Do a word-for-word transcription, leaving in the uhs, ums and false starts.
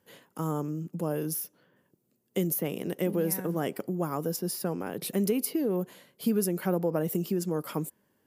um, was insane. It was yeah. like, wow, this is so much. And day two, he was incredible, but I think he was more comfortable.